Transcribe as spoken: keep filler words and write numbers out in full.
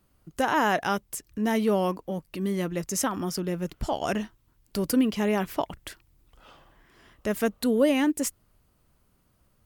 Det är att när jag och Mia blev tillsammans och blev ett par, då tog min karriär fart. Därför att då är jag inte